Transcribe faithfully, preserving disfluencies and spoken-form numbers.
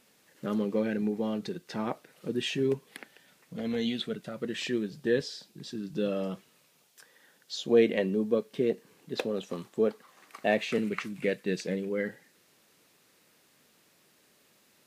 Now I'm going to go ahead and move on to the top of the shoe. What I'm going to use for the top of the shoe is this. This is the Suede and Nubuck kit. This one is from Foot Action, but you can get this anywhere.